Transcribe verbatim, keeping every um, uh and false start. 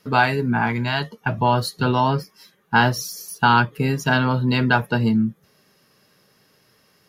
by the magnate Apostolos Arsakis and was named after him.